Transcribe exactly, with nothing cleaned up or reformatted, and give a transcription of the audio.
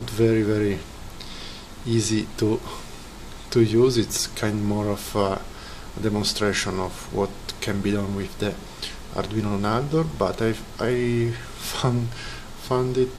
very very easy to to use. It's kind more of a demonstration of what can be done with the Arduino Nagdor, but I I found found it